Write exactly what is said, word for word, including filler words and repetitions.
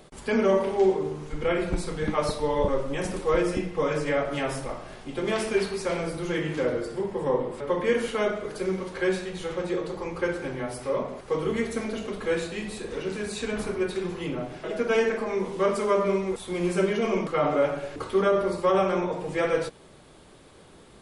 W tym roku wybraliśmy sobie hasło Miasto Poezji, Poezja Miasta. I to miasto jest pisane z dużej litery, z dwóch powodów. Po pierwsze, chcemy podkreślić, że chodzi o to konkretne miasto. Po drugie, chcemy też podkreślić, że to jest siedemsetlecie Lublina. I to daje taką bardzo ładną, w sumie niezamierzoną klamrę, która pozwala nam opowiadać